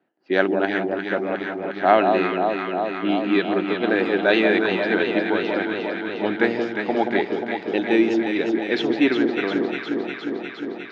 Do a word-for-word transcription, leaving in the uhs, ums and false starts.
Si hay alguna gente responsable y, y de pronto que le des detalle de cómo se ve el tipo de cosas. Montes es como que él te dice, mira, eso sirve, pero no.